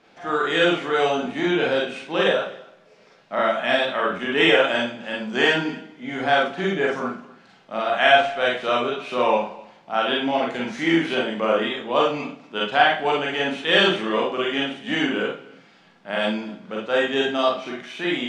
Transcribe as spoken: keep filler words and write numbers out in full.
After Israel and Judah had split, or, and, or Judea, and, and then you have two different uh, aspects of it, so I didn't want to confuse anybody. It wasn't, the attack wasn't against Israel, but against Judah, and but they did not succeed.